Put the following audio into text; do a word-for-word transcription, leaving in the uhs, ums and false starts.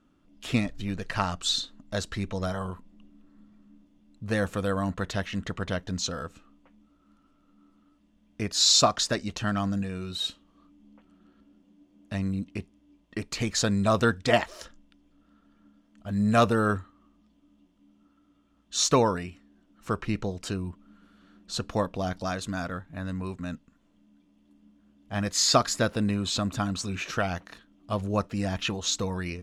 can't view the cops as people that are there for their own protection to protect and serve. It sucks that you turn on the news and it it takes another death, another story for people to support Black Lives Matter and the movement. And it sucks that the news sometimes lose track of what the actual story